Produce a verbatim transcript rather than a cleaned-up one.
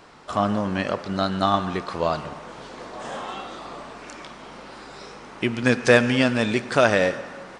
खानों में अपना नाम लिखवा लूं। इब्न तैमिया ने लिखा है